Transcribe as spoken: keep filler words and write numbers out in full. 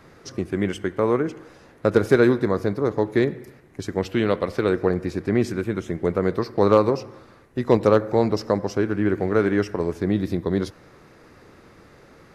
quince mil espectadores. La tercera y última, el centro de hockey, que se construye en una parcela de cuarenta y siete mil setecientos cincuenta metros cuadrados y contará con dos campos aire libre con graderíos para doce mil y cinco mil espectadores.